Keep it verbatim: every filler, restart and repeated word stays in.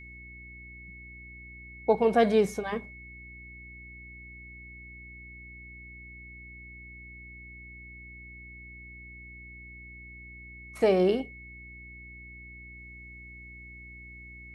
Por conta disso, né? Sei.